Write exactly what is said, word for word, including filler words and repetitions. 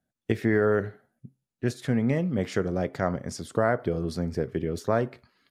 If you're just tuning in, make sure to like, comment, and subscribe to all those links that videos like.